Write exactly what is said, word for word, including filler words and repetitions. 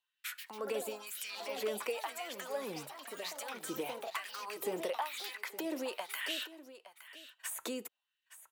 В магазине стильной женской одежды Лейм ждем тебя. Торговый центр Алжир, первый этаж. Скидки.